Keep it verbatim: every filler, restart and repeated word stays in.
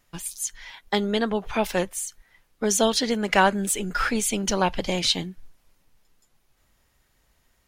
costs and minimal profits resulted in the garden's increasing dilapidation.